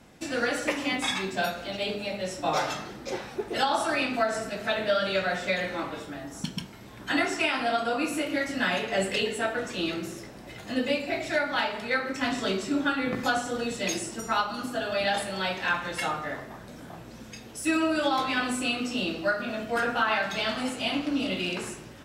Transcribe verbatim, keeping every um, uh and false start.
The risk and chances we took in making it this far. It also reinforces the credibility of our shared accomplishments. Understand that although we sit here tonight as eight separate teams, in the big picture of life, we are potentially two hundred plus solutions to problems that await us in life after soccer. Soon we will all be on the same team, working to fortify our families and communities